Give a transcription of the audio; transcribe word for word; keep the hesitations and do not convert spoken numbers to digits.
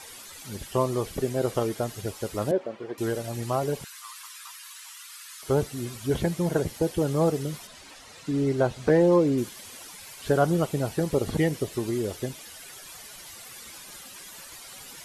son los primeros habitantes de este planeta, antes de que hubieran animales. Entonces yo siento un respeto enorme y las veo y será mi imaginación, pero siento su vida, siento,